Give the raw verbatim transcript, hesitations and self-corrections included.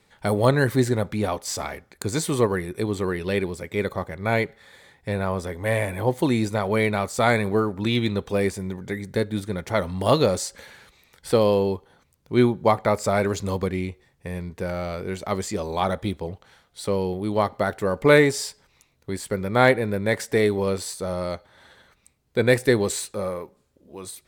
I wonder if he's going to be outside, because this was already, it was already late. It was like eight o'clock at night. And I was like, man, hopefully he's not waiting outside and we're leaving the place and that dude's going to try to mug us. So we walked outside. There was nobody. And uh, there's obviously a lot of people. So we walked back to our place. We spent the night. And the next day was, uh, the next day was, uh, was